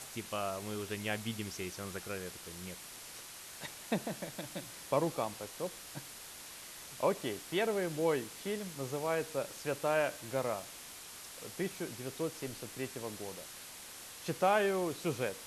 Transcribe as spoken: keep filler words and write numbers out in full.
типа, мы уже не обидимся, если он закроет. Я такой, нет. По рукам так, стоп. Окей, первый мой фильм называется «Святая гора» тысяча девятьсот семьдесят третьего года. Читаю сюжет.